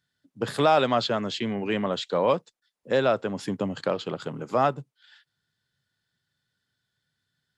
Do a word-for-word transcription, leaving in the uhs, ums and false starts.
בכלל למה שאנשים אומרים על השקעות, אלא אתם עושים את המחקר שלכם לבד.